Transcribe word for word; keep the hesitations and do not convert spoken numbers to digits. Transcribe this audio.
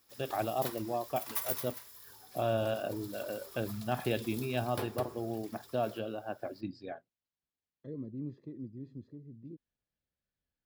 تطبيق على ارض الواقع للاسف آه الناحيه الدينيه هذه برضو محتاجه لها تعزيز يعني. ايوه، ما دي مشكله، دي مش مشكله الدين.